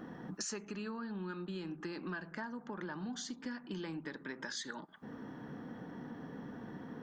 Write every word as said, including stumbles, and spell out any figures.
Se crió en un ambiente marcado por la música y la interpretación.